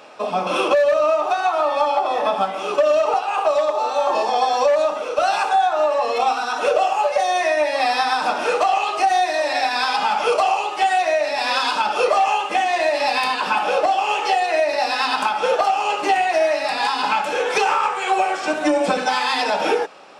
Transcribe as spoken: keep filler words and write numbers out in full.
You tonight.